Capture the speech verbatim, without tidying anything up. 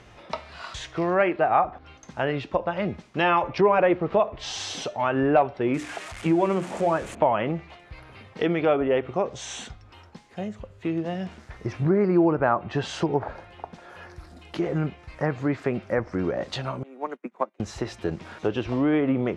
Scrape that up and then you just pop that in. Now, dried apricots, I love these. You want them quite fine. In we go with the apricots. Okay, there's quite a few there. It's really all about just sort of getting everything everywhere. Do you know what I mean? You want to be quite consistent. So just really mix